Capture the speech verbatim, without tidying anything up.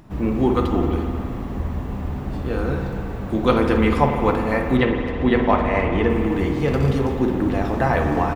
มึงพูดก็ถูกเลยเฮ้ยกูกำลังจะมีครอบครัวแท้กูยังกูยังปลอดแอร์อย่างนี้แล้วมึงดูดิเฮียแล้วมึงคิดว่ากูจะดูแลเขาได้หรอวะ